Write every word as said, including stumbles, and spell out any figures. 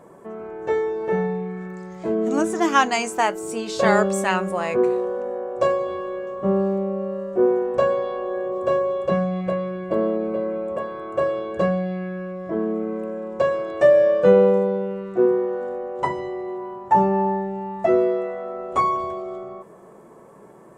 And listen to how nice that C sharp sounds like.